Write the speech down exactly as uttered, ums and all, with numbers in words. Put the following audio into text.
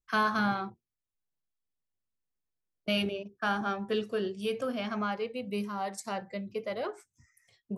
हाँ हाँ। नहीं नहीं, हाँ हाँ बिल्कुल, ये तो है हमारे भी बिहार झारखंड की तरफ